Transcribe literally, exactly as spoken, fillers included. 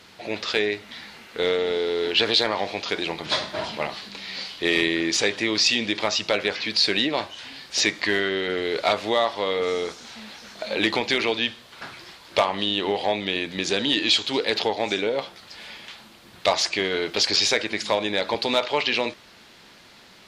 rencontré, euh, j'avais jamais rencontré des gens comme ça. Voilà. Et ça a été aussi une des principales vertus de ce livre, c'est que avoir euh, les compter aujourd'hui parmi au rang de mes, de mes amis, et surtout être au rang des leurs, parce que parce que c'est ça qui est extraordinaire. Quand on approche des gens